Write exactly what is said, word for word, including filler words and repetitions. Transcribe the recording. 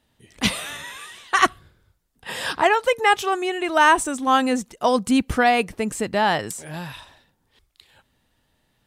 I don't think natural immunity lasts as long as old D. Prague thinks it does.